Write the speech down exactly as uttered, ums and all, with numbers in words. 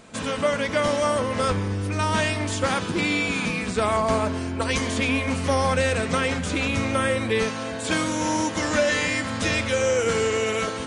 The vertigo on a flying trapeze, or nineteen forty to nineteen ninety-two.